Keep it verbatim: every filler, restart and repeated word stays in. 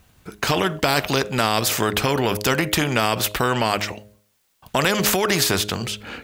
colored backlit knobs for a total of thirty-two knobs per module. On M forty systems,